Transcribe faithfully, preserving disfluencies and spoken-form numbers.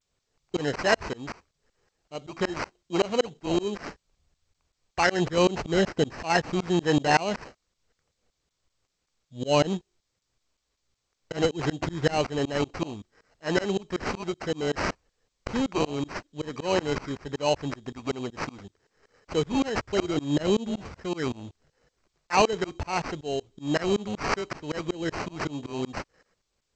interceptions uh, because you know how many games Byron Jones missed in five seasons in Dallas? One. And it was in two thousand nineteen. And then he proceeded to miss two games with a groin issue for the Dolphins at the beginning of the season. So he has played in ninety-three out of a possible ninety-six regular season games